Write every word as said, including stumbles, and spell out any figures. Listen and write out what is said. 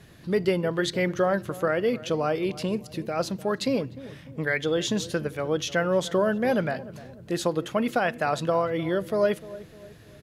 Midday numbers game drawing for Friday, July eighteenth, two thousand fourteen. Congratulations to the Village General Store in Manomet. They sold a twenty-five thousand dollars a year for life